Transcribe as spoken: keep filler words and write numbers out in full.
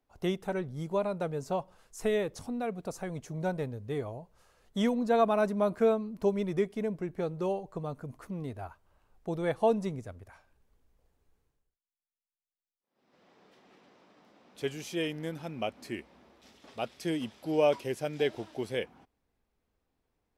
데이터를 이관한다면서 새해 첫날부터 사용이 중단됐는데요. 이용자가 많아진 만큼 도민이 느끼는 불편도 그만큼 큽니다. 보도에 헌진 기자입니다. 제주시에 있는 한 마트. 마트 입구와 계산대 곳곳에